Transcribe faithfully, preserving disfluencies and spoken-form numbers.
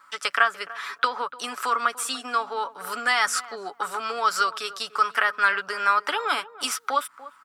якраз від того інформаційного внеску в мозок, який конкретна людина отримує, із пост